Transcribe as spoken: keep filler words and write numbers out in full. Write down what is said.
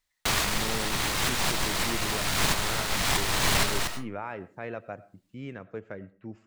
molto così rilassante, dove sì, vai, fai la partitina, poi fai il tuffo